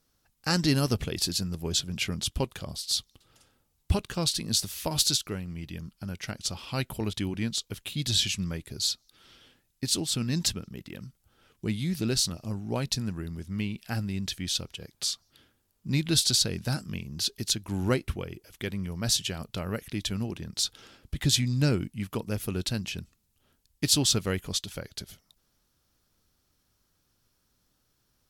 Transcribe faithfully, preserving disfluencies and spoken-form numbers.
and in other places in the Voice of Insurance podcasts. Podcasting is the fastest growing medium and attracts a high quality audience of key decision makers. It's also an intimate medium where you, the listener, are right in the room with me and the interview subjects. Needless to say, that means it's a great way of getting your message out directly to an audience because you know you've got their full attention. It's also very cost effective.